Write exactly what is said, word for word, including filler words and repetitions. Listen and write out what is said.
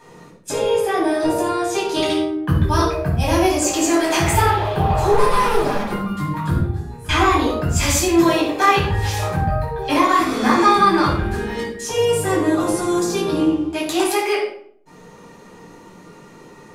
小さなお葬式。わ、選べる式場がたくさん。こんなにあるんだ。さらに写真もいっぱい。選ばれてナンバーワンの小さなお葬式で検索。